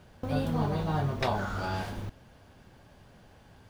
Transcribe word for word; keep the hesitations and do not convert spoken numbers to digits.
แล้วทำไมไม่ไลน์มาบอกว่า